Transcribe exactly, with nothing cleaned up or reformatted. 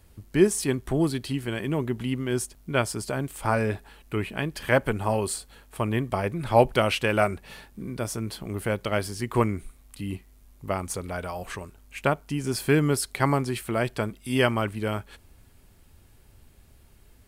ein bisschen positiv in Erinnerung geblieben ist, das ist ein Fall durch ein Treppenhaus von den beiden Hauptdarstellern. Das sind ungefähr dreißig Sekunden, die waren es dann leider auch schon. Statt dieses Filmes kann man sich vielleicht dann eher mal wieder